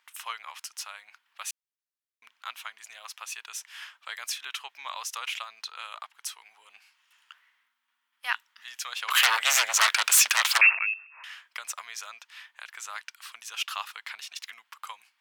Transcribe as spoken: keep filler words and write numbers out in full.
Folgen aufzuzeigen, was Anfang dieses Jahres passiert ist, weil ganz viele Truppen aus Deutschland äh, abgezogen wurden. Ja. Wie zum Beispiel auch Klaus Giese gesagt hat, das Zitat von ganz amüsant. Er hat gesagt, von dieser Strafe kann ich nicht genug bekommen.